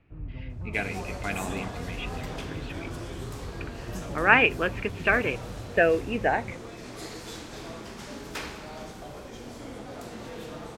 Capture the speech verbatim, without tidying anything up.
You gotta, you can find all the information there. It's pretty sweet. All right, let's get started. So, Isaac,